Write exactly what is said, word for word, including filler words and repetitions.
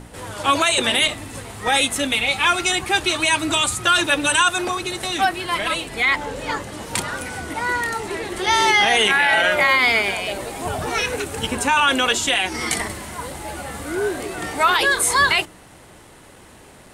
Oh, wait a minute. Wait a minute. How are we going to cook it? We haven't got a stove, we haven't got an oven. What are we going to do? What have you like? Ready? Yeah. There you go. Okay. You can tell I'm not a chef. Right.